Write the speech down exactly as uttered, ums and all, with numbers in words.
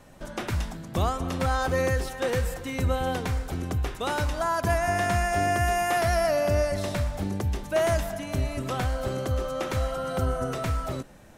Bangladesh festival, Bangladesh festival.